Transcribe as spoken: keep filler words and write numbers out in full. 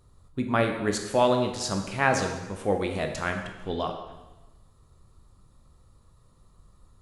We might risk falling into some chasm before we had time to pull up.